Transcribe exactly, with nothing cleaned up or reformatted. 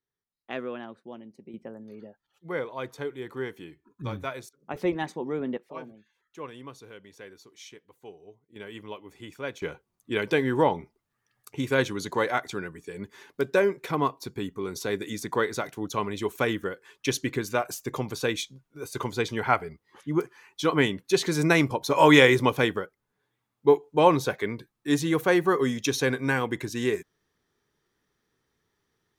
everyone else wanting to be Dylan Reader. Well, I totally agree with you. Like that is, I think that's what ruined it for I, me. Johnny, you must have heard me say this sort of shit before. You know, even like with Heath Ledger. You know, don't get me wrong. Heath Ledger was a great actor and everything, but don't come up to people and say that he's the greatest actor of all time and he's your favourite just because that's the conversation. That's the conversation you're having. You, do you know what I mean? Just because his name pops up, oh yeah, he's my favourite. Well, well, hold on a second. Is he your favourite, or are you just saying it now because he is?